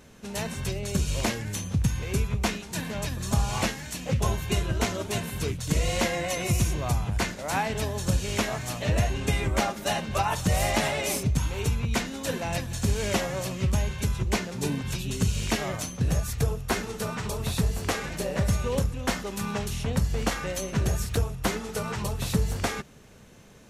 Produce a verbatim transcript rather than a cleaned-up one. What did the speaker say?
Nesting, oh yeah. Baby, we can compromise and both get a little bit freaky. Slide right over here uh-huh. and let me rub that body. Maybe you would like it, girl. You might get you in the mood. Uh, let's go through the motions, baby. Let's go through the motions, baby. Let's go through the motions.